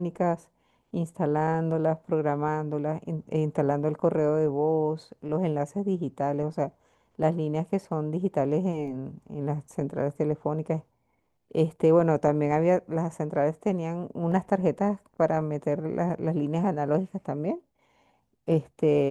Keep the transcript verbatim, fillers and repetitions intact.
técnicas, instalándolas, programándolas, in- e instalando el correo de voz, los enlaces digitales, o sea, las líneas que son digitales en, en las centrales telefónicas. Este, bueno, también había, las centrales tenían unas tarjetas para meter la- las líneas analógicas también.